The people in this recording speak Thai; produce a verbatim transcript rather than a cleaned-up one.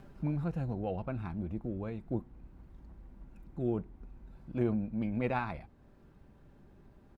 มึงไม่เข้าใจกูบอกว่าปัญหาอยู่ที่กูเว้ยกูกูลืมมิงไม่ได้อะ